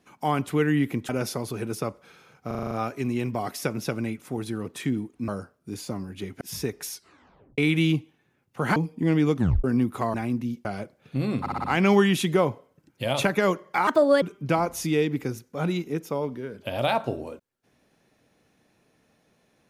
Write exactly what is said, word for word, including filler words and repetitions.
on Twitter. You can chat us. Also hit us up uh, in the inbox, seven seven eight, four oh two, N A R this summer, J P E G six eighty. Perhaps you're going to be looking for a new car, ninety at. Mm. I know where you should go. Yeah. Check out applewood dot c a because, buddy, it's all good. At Applewood.